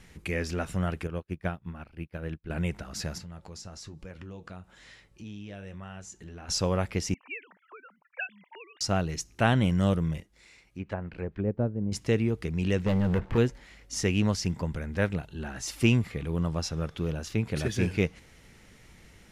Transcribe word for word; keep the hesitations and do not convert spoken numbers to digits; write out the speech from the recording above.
que es la zona arqueológica más rica del planeta. O sea, es una cosa súper loca. Y además las obras que se hicieron fueron tan colosales, tan enormes y tan repletas de misterio que miles de años después seguimos sin comprenderla. La Esfinge, luego nos vas a hablar tú de la Esfinge. La sí, Esfinge... Sí.